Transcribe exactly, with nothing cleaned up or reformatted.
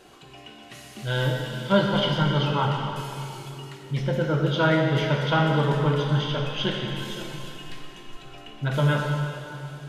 To jest właśnie zaangażowanie. Niestety zazwyczaj doświadczamy go w okolicznościach przykrych życia. Natomiast